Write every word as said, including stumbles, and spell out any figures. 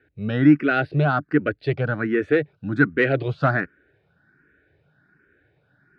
میری کلاس میں آپ کے بچے کے رویے سے مجھے بے حد غصہ ہے۔